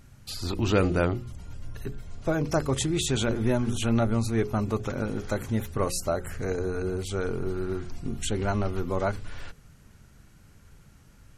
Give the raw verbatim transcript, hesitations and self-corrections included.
z urzędem? Powiem tak, oczywiście, że wiem, że nawiązuje pan do te, tak nie wprost, tak, że przegrana w wyborach.